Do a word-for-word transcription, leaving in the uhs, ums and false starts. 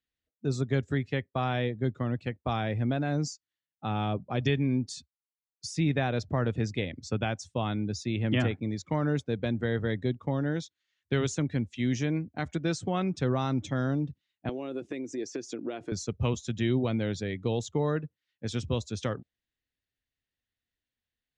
This was a good free kick by, a good corner kick by Jimenez. Uh, I didn't see that as part of his game. So that's fun to see him yeah. taking these corners. They've been very, very good corners. There was some confusion after this one. Tehran turned, and one of the things the assistant ref is supposed to do when there's a goal scored is they're supposed to start